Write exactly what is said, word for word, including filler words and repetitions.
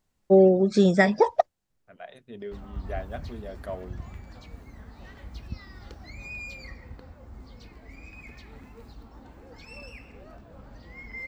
Ồ, gì dài nhất? Hồi nãy thì đường gì dài nhất, bây giờ cầu gì?